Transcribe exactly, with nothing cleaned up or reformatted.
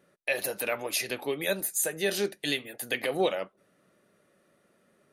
Этот рабочий документ содержит элементы договора.